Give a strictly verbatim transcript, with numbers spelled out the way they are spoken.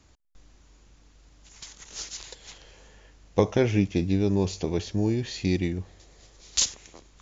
покажите девяносто восьмую серию